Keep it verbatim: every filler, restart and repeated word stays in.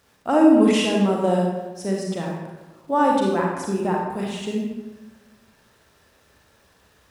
"Oh, musha, mother," says Jack, "why do you ax me that question?"